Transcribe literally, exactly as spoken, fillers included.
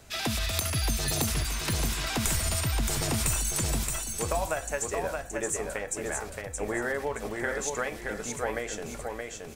With all that test data, we did some fancy math, and we were able to compare the strength and deformation.